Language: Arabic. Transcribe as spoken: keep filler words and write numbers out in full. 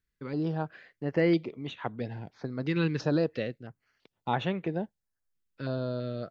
يبقى ليها نتائج مش حابينها في المدينة المثالية بتاعتنا. عشان كده